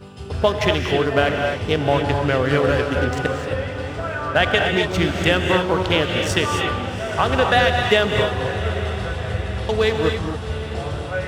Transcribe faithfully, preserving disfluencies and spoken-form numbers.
functioning quarterback in Marcus Mariota if he can stay. That gets me to Denver or Kansas City. I'm going to back Denver. Away with